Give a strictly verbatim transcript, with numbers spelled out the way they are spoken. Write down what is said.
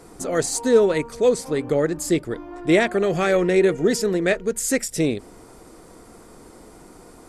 are still a closely guarded secret. The Akron, Ohio native recently met with six teams.